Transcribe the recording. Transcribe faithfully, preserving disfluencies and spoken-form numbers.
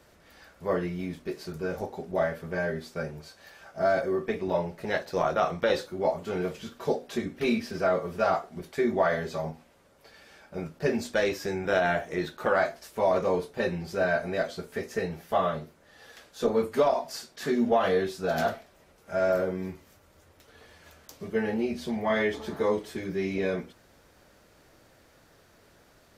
I've already used bits of the hookup wire for various things. Uh, it were a big long connector like that, and basically what I've done is I've just cut two pieces out of that with two wires on, and the pin spacing there is correct for those pins there, and they actually fit in fine. So we've got two wires there. Um, we're going to need some wires to go to the um,